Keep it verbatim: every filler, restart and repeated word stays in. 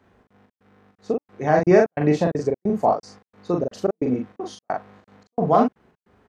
So here condition is getting false. So that's why we need to swap. So once